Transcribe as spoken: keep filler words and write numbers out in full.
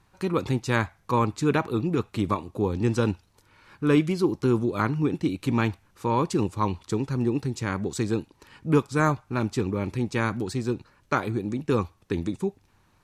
kết luận thanh tra còn chưa đáp ứng được kỳ vọng của nhân dân. Lấy ví dụ từ vụ án Nguyễn Thị Kim Anh, Phó trưởng phòng chống tham nhũng thanh tra Bộ Xây dựng, được giao làm trưởng đoàn thanh tra Bộ Xây dựng tại huyện Vĩnh Tường, tỉnh Vĩnh Phúc.